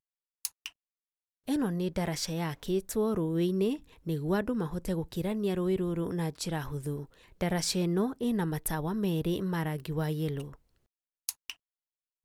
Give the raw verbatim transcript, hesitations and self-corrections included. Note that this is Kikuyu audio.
Ĩno nĩ ndaraca yakĩtwo rũĩ-inĩ nĩguo andũ mahote gũkĩrania rũĩ rũrũ na njĩra hũthũ. Ndaraca ĩno ĩna matawa merĩ ma rangi wa yellow.